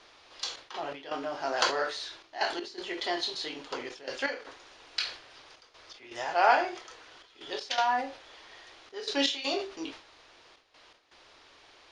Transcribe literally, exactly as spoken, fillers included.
A lot of you don't know how that works. That loosens your tension so you can pull your thread through. Through that eye, through this eye. This machine,